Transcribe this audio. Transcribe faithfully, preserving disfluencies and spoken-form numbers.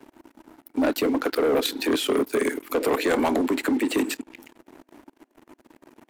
на темы, которые вас интересуют и в которых я могу быть компетентен.